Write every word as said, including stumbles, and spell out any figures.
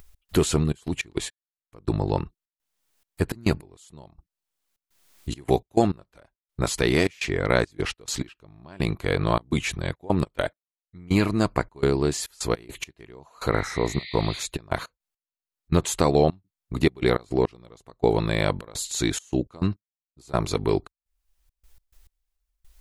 «Что со мной случилось?» — подумал он. Это не было сном. Его комната, настоящая, разве что слишком маленькая, но обычная комната, мирно покоилась в своих четырех хорошо знакомых стенах. Над столом, где были разложены распакованные образцы сукон, зам забыл